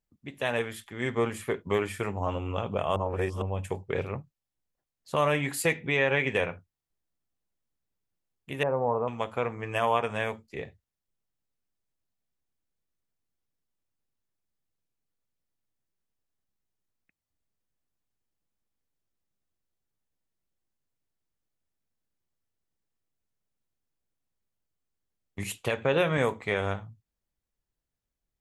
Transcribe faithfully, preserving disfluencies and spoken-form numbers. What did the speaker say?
Bir tane bisküvi bölüş bölüşürüm hanımla. Ben anam zaman çok veririm. Sonra yüksek bir yere giderim. Giderim oradan bakarım bir ne var ne yok diye. Hiç tepede mi yok ya?